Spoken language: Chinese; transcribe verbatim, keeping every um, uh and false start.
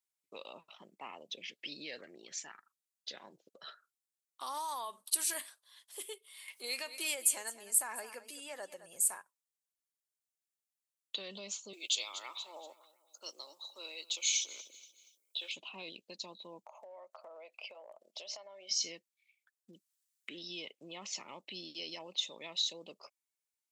个很大的就是毕业的弥撒这样子。哦，就是有一个毕业前的弥撒和一个毕业了的弥撒。对，类似于这样，然后可能会就是就是它有一个叫做 core curriculum， 就相当于一些你毕业你要想要毕业要求要修的课，